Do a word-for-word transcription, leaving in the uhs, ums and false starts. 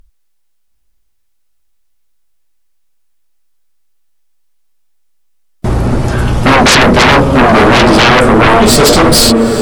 Systems.